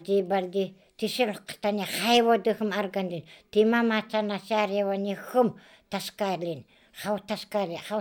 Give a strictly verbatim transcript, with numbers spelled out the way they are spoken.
Ди барди тишилхтани хайводыхым аргандин. Тима мачана шаревани хым ташкарлин. Хау ташкарли.